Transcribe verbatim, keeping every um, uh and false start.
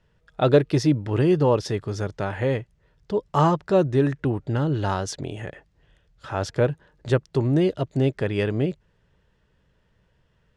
अगर किसी बुरे दौर से गुज़रता है तो आपका दिल टूटना लाज़मी है, खासकर जब तुमने अपने करियर में